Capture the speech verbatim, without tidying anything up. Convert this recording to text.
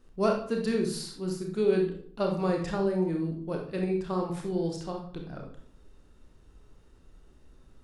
What the deuce was the good of my telling you what any tomfools talked about?